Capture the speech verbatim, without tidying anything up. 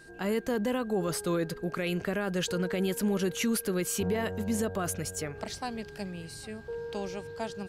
А это дорогого стоит. Украинка рада, что наконец может чувствовать себя в безопасности. Прошла медкомиссию. Тоже в каждом